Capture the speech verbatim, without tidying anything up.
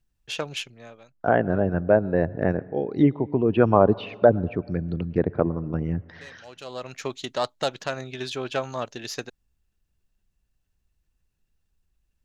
Yaşamışım ya ben. Aynen aynen ben de yani o ilkokul hocam hariç ben de çok memnunum geri kalanından ya. Benim hocalarım çok iyiydi. Hatta bir tane İngilizce hocam vardı lisede.